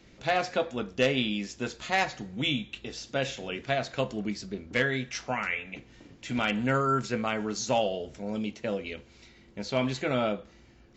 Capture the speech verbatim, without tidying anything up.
Past couple of days, this past week especially, past couple of weeks have been very trying to my nerves and my resolve, let me tell you. And so I'm just going to